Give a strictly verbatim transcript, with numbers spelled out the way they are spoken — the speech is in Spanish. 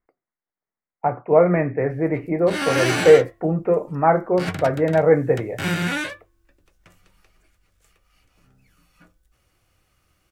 Actualmente es dirigido por el P. Marcos Ballena Rentería.